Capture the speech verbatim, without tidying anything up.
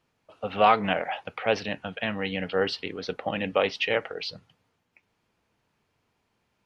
Wagner, the president of Emory University, was appointed vice chairperson.